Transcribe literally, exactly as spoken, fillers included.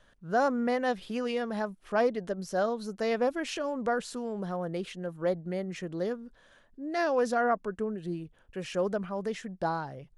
The men of Helium have prided themselves that they have ever shown Barsoom how a nation of red men should live. Now is our opportunity to show them how they should die.